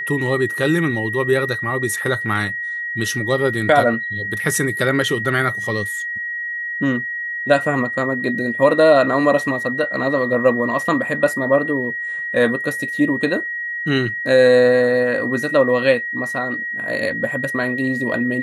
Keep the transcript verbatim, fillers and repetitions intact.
طول وهو بيتكلم الموضوع بياخدك معاه وبيسحلك معاه، مش مجرد انت فعلا. بتحس ان الكلام ماشي قدام عينك وخلاص. امم لا، فاهمك فاهمك جدا. الحوار ده انا اول مره اسمع، صدق انا عايز أبقى اجربه. انا اصلا بحب اسمع برضو آه، بودكاست كتير وكده. امم. آه، وبالذات لو لغات مثلا، آه، بحب اسمع انجليزي والماني.